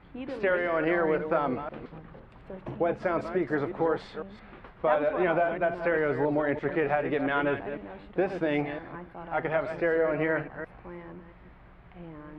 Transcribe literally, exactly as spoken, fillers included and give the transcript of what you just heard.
stereo in here with um, wet sound speakers, of course. But uh, you know, that, that stereo is a little more intricate, had to get mounted. This thing, I could have a stereo in here.